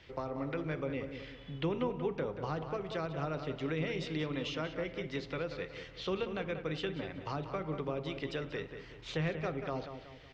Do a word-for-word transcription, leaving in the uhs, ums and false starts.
पारमंडल में बने दोनों गुट भाजपा विचारधारा से जुड़े हैं, इसलिए उन्हें शक है कि जिस तरह से सोलन नगर परिषद में भाजपा गुटबाजी के चलते शहर का विकास